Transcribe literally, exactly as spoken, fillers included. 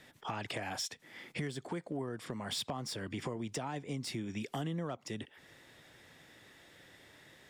podcast. Here's a quick word from our sponsor before we dive into the uninterrupted